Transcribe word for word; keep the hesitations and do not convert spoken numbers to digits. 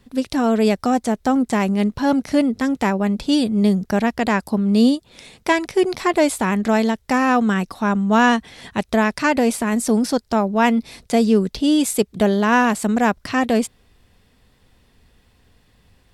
วิกตอเรียก็จะต้องจ่ายเงินเพิ่มขึ้นตั้งแต่วันที่หนึ่งกรกฎาคมนี้การขึ้นค่าโดยสารร้อยละเก้าหมายความว่าอัตราค่าโดยสารสูงสุดต่อวันจะอยู่ที่สิบดอลลาร์สำหรับค่าโดย